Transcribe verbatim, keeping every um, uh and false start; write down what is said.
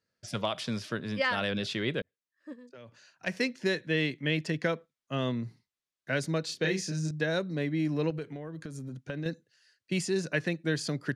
of options for is yeah. not an issue either. So I think that they may take up um, as much space as a Deb, maybe a little bit more because of the dependent pieces. I think there's some critique